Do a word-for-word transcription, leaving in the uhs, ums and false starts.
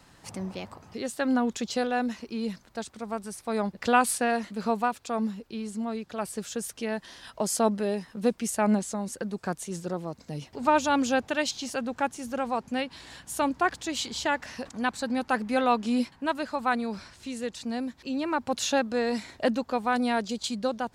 w tym wieku. Jestem nauczycielem i też prowadzę swoją klasę wychowawczą i z mojej klasy wszystkie osoby wypisane są z edukacji zdrowotnej. Uważam, że treści z edukacji zdrowotnej są tak czy siak na przedmiotach biologii, na wychowaniu fizycznym i nie ma potrzeby edukowania dzieci dodatkowo